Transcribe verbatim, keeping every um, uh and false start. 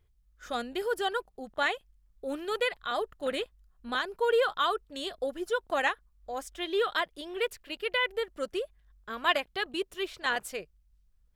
সন্দেহজনক উপায়ে অন্যদের আউট করে মানকড়ীয় আউট নিয়ে অভিযোগ করা অস্ট্রেলীয় আর ইংরেজ ক্রিকেটারদের প্রতি আমার একটা বিতৃষ্ণা আছে।